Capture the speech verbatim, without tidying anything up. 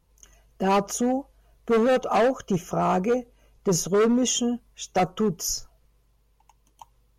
Dazu gehört auch die Frage des römischen Statuts.